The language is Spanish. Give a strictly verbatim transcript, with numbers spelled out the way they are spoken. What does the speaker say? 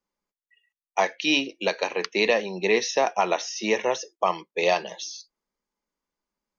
Aquí la carretera ingresa a las sierras pampeanas.